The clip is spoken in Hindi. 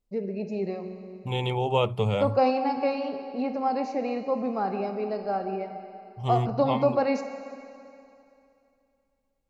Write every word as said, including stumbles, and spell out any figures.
जिंदगी जी रहे हो। नहीं नहीं, वो बात तो है। तो कहीं ना कहीं ये तुम्हारे शरीर को बीमारियां भी लगा रही है। और हम्म तुम तो हम परेशान